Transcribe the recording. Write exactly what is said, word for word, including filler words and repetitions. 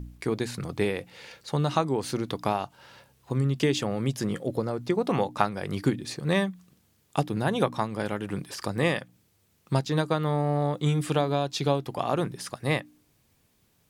境ですので、そんなハグをするとかコミュニケーションを密に行うっていうことも考えにくいですよね。あと何が考えられるんですかね。街中のインフラが違うとかあるんですかね。